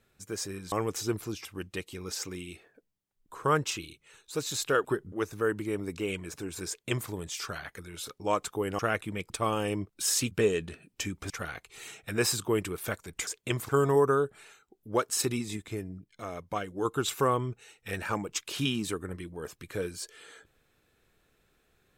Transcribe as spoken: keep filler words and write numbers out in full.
This is On With His Influence ridiculously crunchy. So let's just start with the very beginning of the game. Is there's this influence track, and there's lots going on. Track, you make time, seek bid to track, and this is going to affect the turn order, what cities you can uh, buy workers from, and how much keys are going to be worth, because